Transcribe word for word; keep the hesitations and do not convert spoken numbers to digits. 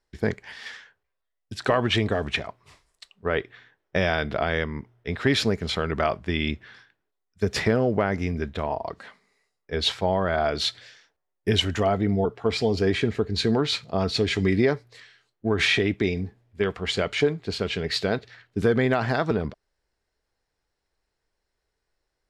you think. It's garbage in, garbage out, right? And I am increasingly concerned about the the tail wagging the dog as far as, is we're driving more personalization for consumers on social media. We're shaping their perception to such an extent that they may not have an empathy.